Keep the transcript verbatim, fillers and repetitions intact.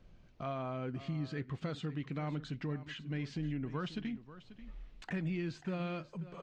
Uh, he's a professor of economics at George Mason University, and he is the